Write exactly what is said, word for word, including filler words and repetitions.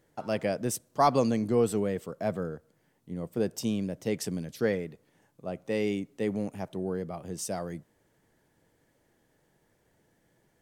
like a this problem then goes away forever. You know, for the team that takes him in a trade, like they they won't have to worry about his salary.